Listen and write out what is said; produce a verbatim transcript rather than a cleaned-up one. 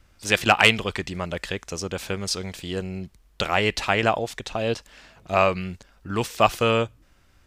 sehr viele Eindrücke, die man da kriegt. Also der Film ist irgendwie in drei Teile aufgeteilt. Ähm, Luftwaffe,